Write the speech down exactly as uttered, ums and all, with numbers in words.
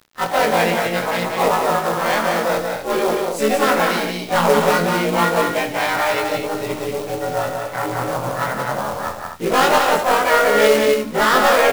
ഒരു സിനിമ നടി രാഹുൽ ഗാന്ധി വാങ്ങാൻ തയ്യാറായി. വിവാദ പ്രസ്താവനകളുടെയും